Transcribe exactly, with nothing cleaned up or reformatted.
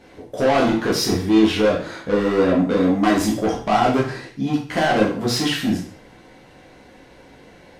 alcoólica, cerveja é, é, mais encorpada. E, cara, vocês fizeram